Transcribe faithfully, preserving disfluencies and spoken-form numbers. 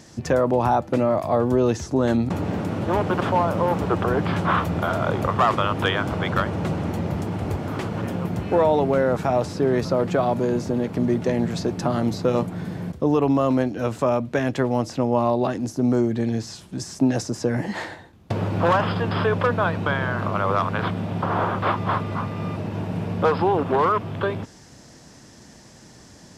Terrible happen are, are really slim. You want me to fly over the bridge? Uh, around and under, yeah, that'd be great. We're all aware of how serious our job is, and it can be dangerous at times, so a little moment of uh, banter once in a while lightens the mood and is, is necessary. Weston Super Nightmare. I know what that one is. Those little worm things.